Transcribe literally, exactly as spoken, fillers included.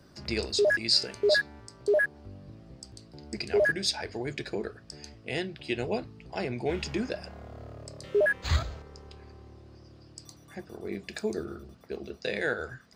The deal is with these things. We can now produce a hyperwave decoder. And you know what? I am going to do that. Hyperwave decoder. Build it there.